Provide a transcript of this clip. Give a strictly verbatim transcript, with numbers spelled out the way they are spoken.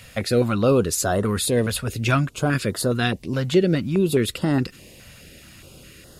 overload a site or service with junk traffic so that legitimate users can't